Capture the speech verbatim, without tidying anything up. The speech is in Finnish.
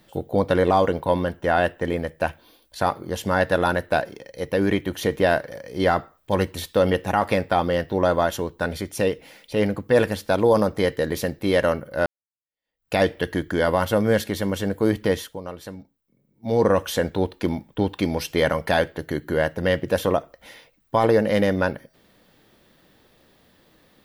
kun kuuntelin Laurin kommenttia, ajattelin, että jos me ajatellaan, että, että yritykset ja, ja poliittiset toimijat rakentaa meidän tulevaisuutta, niin sit se ei, se ei ole niin pelkästään luonnontieteellisen tiedon ö, käyttökykyä, vaan se on myöskin semmoisen niin yhteiskunnallisen murroksen tutkim, tutkimustiedon käyttökykyä, että meidän pitäisi olla paljon enemmän